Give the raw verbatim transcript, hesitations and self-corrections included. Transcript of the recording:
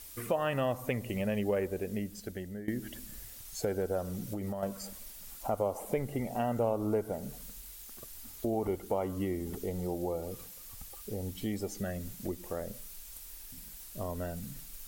refine our thinking in any way that it needs to be moved, so that um, we might have our thinking and our living ordered by you in your word. In Jesus' name we pray. Amen.